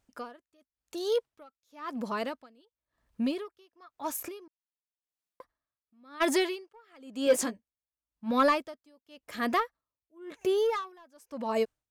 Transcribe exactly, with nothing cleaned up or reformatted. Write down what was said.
घर त्यति प्रख्यात भएर पनि मेरो केकमा असली मार्जरिन पो हालिदिएछन्। मलाई त त्यो केक खाँदा उल्टी आउला जस्तो भयो।